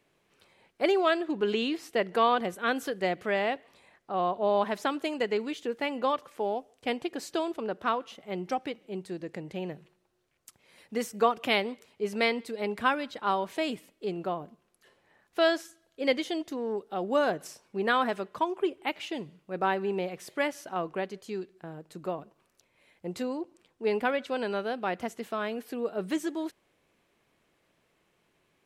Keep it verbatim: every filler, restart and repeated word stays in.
Anyone who believes that God has answered their prayer uh, or have something that they wish to thank God for can take a stone from the pouch and drop it into the container. This God can is meant to encourage our faith in God. First, in addition to uh, words, we now have a concrete action whereby we may express our gratitude uh, to God. And two, we encourage one another by testifying through a visible